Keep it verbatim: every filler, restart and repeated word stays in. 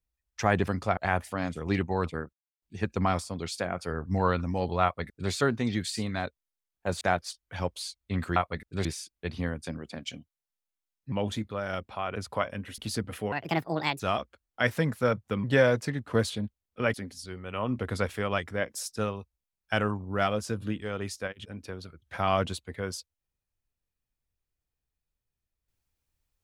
try different cloud, add friends or leaderboards or hit the milestones or stats or more in the mobile app? Like there's certain things you've seen that as stats helps increase like there's adherence and retention. Multiplayer part is quite interesting. You said before, it kind of all adds up. I think that the, yeah, it's a good question. I like to zoom in on because I feel like that's still at a relatively early stage in terms of its power, just because